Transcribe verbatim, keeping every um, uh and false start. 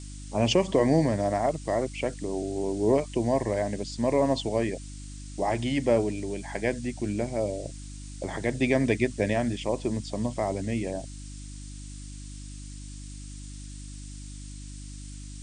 انا شفته عموما، انا عارف عارف شكله و- ورحته مره يعني، بس مره وانا صغير. وعجيبه وال- والحاجات دي كلها. الحاجات دي جامده جدا يعني، دي شواطئ متصنفه عالميه يعني.